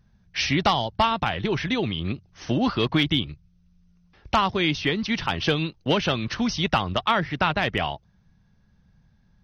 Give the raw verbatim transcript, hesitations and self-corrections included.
实到八百六十六名，符合规定。大会选举产生我省出席党的二十大代表。